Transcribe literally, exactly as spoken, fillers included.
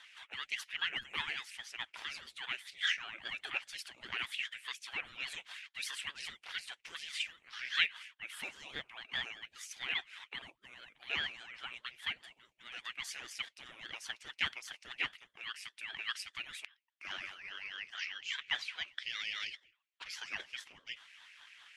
On est exprimé le glorieuse face à la présence de l'affiche et de l'artiste ou de l'affiche du festival Oiseau, de sa soi-disant prise de position jugée favorable à Israël. Alors, en fait, on a dépassé un certain, un certain cap, un certain gap, on a accepté, on a accepté le soir. Je suis pas sûr que ça va rester.